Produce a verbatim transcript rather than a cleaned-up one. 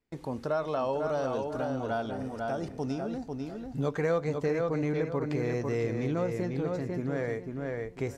Encontrar la obra de Beltrán Morales, ¿está disponible? ¿Disponible? No creo que esté no disponible, que esté disponible porque desde mil novecientos ochenta y nueve que